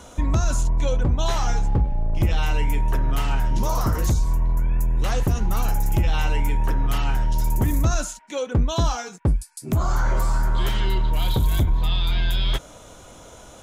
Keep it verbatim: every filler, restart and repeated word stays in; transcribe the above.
We must go to Mars. You gotta get to Mars. Mars? Life on Mars. You gotta get to Mars. We must go to Mars. Mars?